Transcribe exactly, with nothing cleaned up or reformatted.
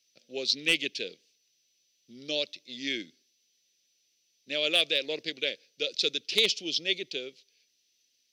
was negative, not you. Now, I love that. A lot of people don't. The, so the test was negative.